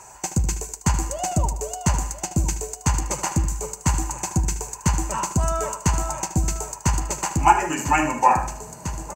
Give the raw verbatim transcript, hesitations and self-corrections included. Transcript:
My name is Rhino Bar.